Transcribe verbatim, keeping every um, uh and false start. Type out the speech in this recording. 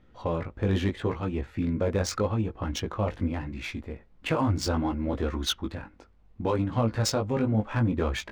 خار پروژکتورهای فیلم و دستگاه‌های پانچ کارت می‌اندیشیده که آن زمان مد روز بودند. با این حال تصور مبهمی داشت